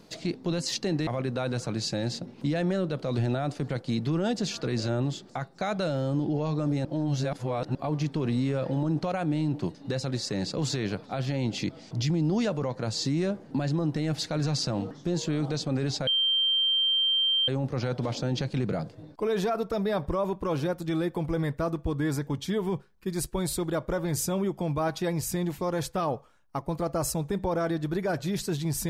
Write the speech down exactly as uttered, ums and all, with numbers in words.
que pudesse estender a validade dessa licença. E a emenda do deputado Renato foi para que, durante esses três anos, a cada ano, o órgão ambiental uma auditoria, um monitoramento dessa licença. Ou seja, a gente diminui a burocracia, mas mantém a fiscalização. Penso eu que dessa maneira sai um projeto bastante equilibrado. O colegiado também aprova o projeto de lei complementar do Poder Executivo, que dispõe sobre a prevenção e o combate a incêndio florestal, a contratação temporária de brigadistas de incêndio